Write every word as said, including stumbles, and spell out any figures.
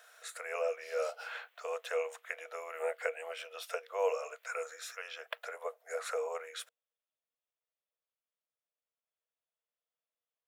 strieľali a to odtiaľ, keď je dobrý makár, nemôže dostať gól, ale teraz zistili, že treba, jak sa hovorí,